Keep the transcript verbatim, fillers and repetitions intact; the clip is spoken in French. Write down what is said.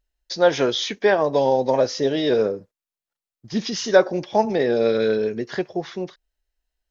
Personnage super hein, dans, dans la série, euh, difficile à comprendre, mais, euh, mais très profond,